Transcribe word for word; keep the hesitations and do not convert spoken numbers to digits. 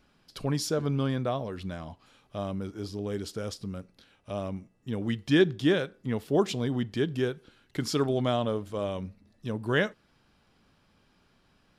twenty-seven million dollars now um, is, is the latest estimate. Um, you know, we did get, you know, fortunately, we did get considerable amount of, um, you know, grant